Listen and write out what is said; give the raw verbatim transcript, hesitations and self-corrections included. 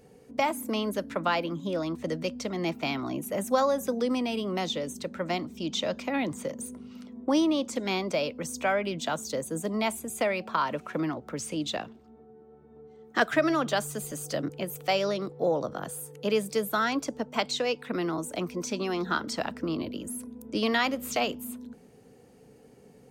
best means of providing healing for the victim and their families, as well as illuminating measures to prevent future occurrences. We need to mandate restorative justice as a necessary part of criminal procedure. Our criminal justice system is failing all of us. It is designed to perpetuate criminals and continuing harm to our communities. The United States,